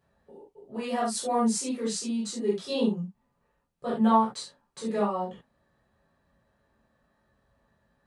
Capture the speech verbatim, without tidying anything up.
We have sworn secrecy to the king, but not to God.